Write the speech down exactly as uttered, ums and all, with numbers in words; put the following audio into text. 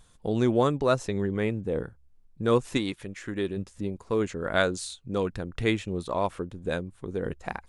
Only one blessing remained there. No thief intruded into the enclosure, as no temptation was offered to them for their attack.